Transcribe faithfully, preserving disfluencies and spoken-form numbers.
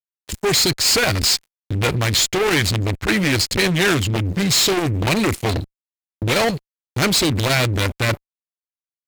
for success, and that my stories of the previous ten years would be so wonderful. Well, I'm so glad that that